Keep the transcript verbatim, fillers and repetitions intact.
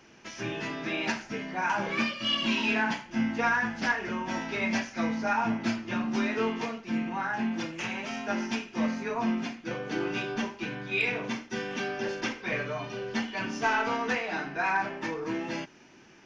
Si me has dejado, mira, ya, ya lo que me has causado. Ya no puedo continuar con esta situación. Lo único que quiero es tu perdón. Cansado de andar por un